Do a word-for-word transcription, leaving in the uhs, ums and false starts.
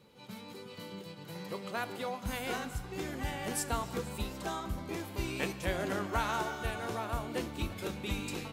So clap your hands, clap your hands and stomp your feet, stomp your feet and turn around and around and keep the beat.